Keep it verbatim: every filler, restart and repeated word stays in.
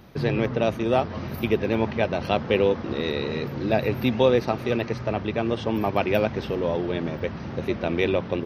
en nuestra ciudad y que tenemos que atajar, pero eh, la, el tipo de sanciones que se están aplicando son más variadas que solo a U M P, es decir, también los conductores